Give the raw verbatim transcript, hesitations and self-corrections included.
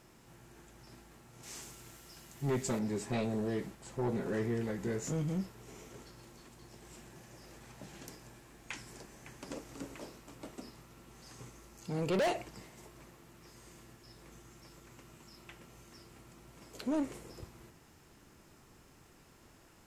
You need something just hanging right, holding it right here like this. Mm-hmm. And get it. Come on.